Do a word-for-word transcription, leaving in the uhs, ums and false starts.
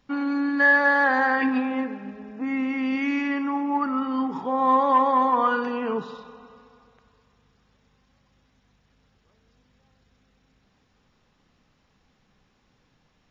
لِلَّهِ الدِّينُ الْخَالِصُ ۚ